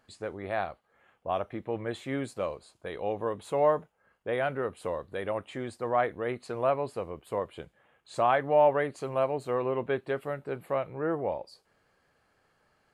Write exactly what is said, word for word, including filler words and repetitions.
that we have. A lot of people misuse those. They overabsorb, they underabsorb. They don't choose the right rates and levels of absorption. Sidewall rates and levels are a little bit different than front and rear walls.